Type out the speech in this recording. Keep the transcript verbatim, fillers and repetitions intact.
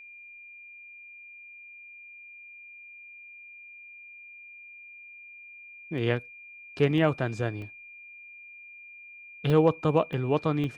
هي كينيا وتنزانيا. ايه هو الطبق الوطني